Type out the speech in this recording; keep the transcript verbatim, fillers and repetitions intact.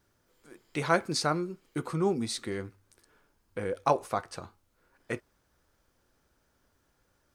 det har ikke den samme økonomiske øh, af-faktor.